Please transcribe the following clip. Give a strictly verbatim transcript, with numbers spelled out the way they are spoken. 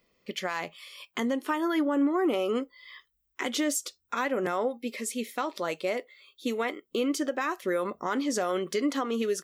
could try. And then finally one morning, I just, I don't know, because he felt like it, he went into the bathroom on his own, didn't tell me he was